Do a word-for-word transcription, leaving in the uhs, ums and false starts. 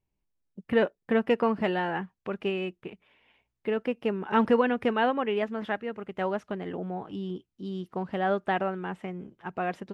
Creo, creo que congelada, porque que- creo que quem- aunque bueno, quemado morirías más rápido porque te ahogas con el humo y, y congelado tardan más en apagarse